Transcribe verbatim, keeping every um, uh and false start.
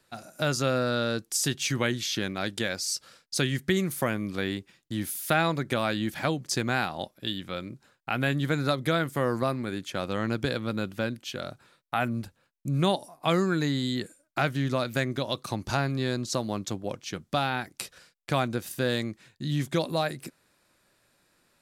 as a situation, I guess. So you've been friendly, you've found a guy, you've helped him out even, and then you've ended up going for a run with each other and a bit of an adventure. And not only have you like then got a companion, someone to watch your back kind of thing, you've got like